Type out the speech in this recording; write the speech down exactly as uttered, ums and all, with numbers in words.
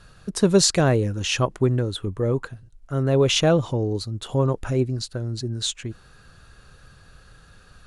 At Tverskaya, the shop windows were broken, and there were shell holes and torn-up paving stones in the street.